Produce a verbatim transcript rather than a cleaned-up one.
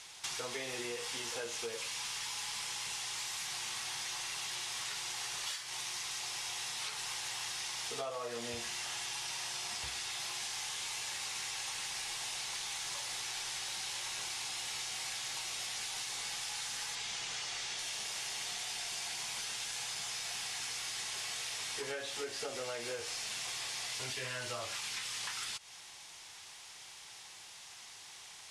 Don't be an idiot. Use head slick. That's about all you'll need. Your head should look something like this. Rinse your hands off.